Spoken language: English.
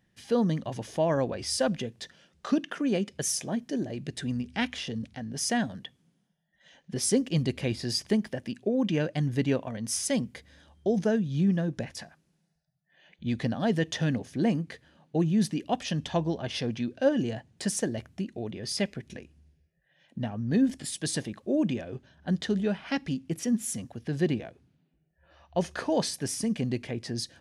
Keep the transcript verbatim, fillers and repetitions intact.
Filming of a faraway subject could create a slight delay between the action and the sound. The sync indicators think that the audio and video are in sync, although you know better. You can either turn off link or use the option toggle I showed you earlier to select the audio separately. Now move the specific audio until you're happy it's in sync with the video. Of course, the sync indicators